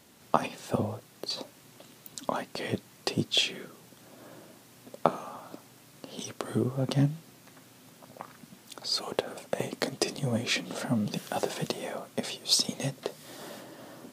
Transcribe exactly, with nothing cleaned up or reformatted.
I thought I could teach you uh, Hebrew again, sort of a continuation from the other video if you've seen it.